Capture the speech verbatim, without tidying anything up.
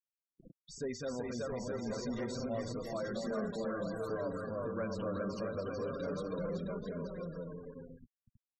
Say several things about the use of logs of fire, serum, serum, the red star, red star, that is